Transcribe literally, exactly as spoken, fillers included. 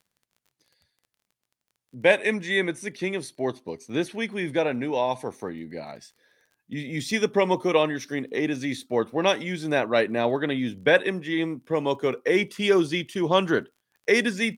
BetMGM, it's the king of sportsbooks. This week, we've got a new offer for you guys. You, you see the promo code on your screen, A to Z Sports. We're not using that right now. We're going to use BetMGM promo code A T O Z two hundred. A to Z